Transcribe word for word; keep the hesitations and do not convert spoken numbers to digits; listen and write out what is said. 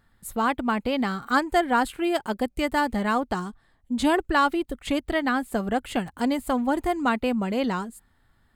સ્વાટ માટેના આંતરરાષ્ટ્રીય અગત્યતા ધરાવતા જળપ્લાવિત ક્ષેત્રના સંરક્ષણ અને સંવર્ધન માટે મળેલા